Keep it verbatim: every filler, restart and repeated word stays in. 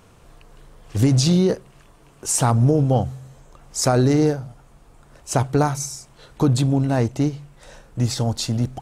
veut dire sa moment, sa l'air, sa place, quand du monde là été, ils sont